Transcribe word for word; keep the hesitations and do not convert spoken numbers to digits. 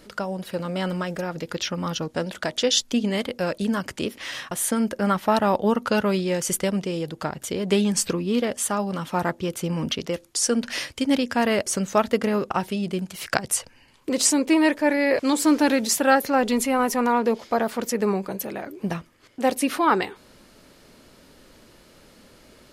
ca un fenomen mai grav decât șomajul, pentru că acești tineri inactivi sunt în afara oricărui sistem de educație, de instruire sau în afara pieței muncii. Deci sunt tinerii care sunt foarte greu a fi identificați. Deci sunt tineri care nu sunt înregistrați la Agenția Națională de Ocupare a Forței de Muncă, înțeleg. Da. Dar ți-i foame.